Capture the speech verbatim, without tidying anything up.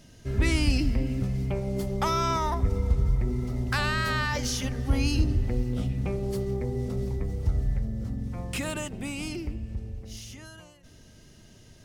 Be all I should reach. Could it be?